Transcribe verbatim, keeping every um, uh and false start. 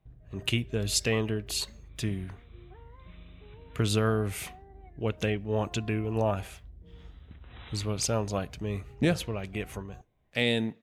and keep those standards to preserve what they want to do in life, is what it sounds like to me. Yeah. That's what I get from it. And